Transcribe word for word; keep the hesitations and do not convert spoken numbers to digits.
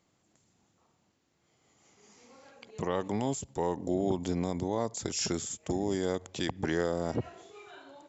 прогноз погоды на двадцать шестое октября